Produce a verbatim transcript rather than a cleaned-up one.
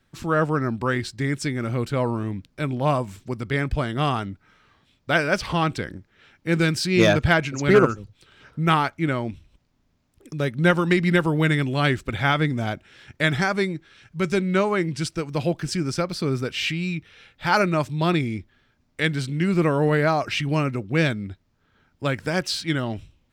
forever and embrace dancing in a hotel room and love with the band playing on. That that's haunting. And then seeing yeah, the pageant winner beautiful. not, you know, like never, maybe never winning in life, but having that and having, but then knowing just the, the whole conceit of this episode is that she had enough money and just knew that on her way out, she wanted to win. Like that's, you know,